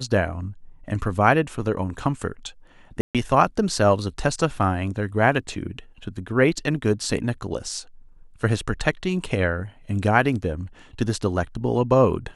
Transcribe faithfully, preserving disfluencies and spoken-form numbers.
down and provided for their own comfort, they bethought themselves of testifying their gratitude to the great and good Saint Nicholas for his protecting care and guiding them to this delectable abode.